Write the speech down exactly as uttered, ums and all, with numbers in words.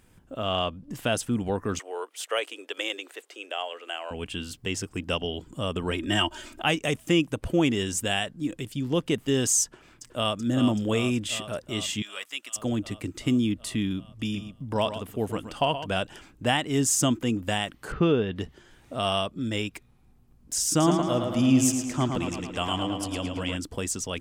uh, fast food workers were striking, demanding fifteen dollars an hour, which is basically double uh, the rate now. I, I think the point is that, you know, if you look at this uh, minimum tough, wage tough, uh, tough, issue, tough, I think it's going to continue tough, to be brought to the forefront and talked about. That is something that could uh, make some, some of these companies, McDonald's, Yum Brands, places like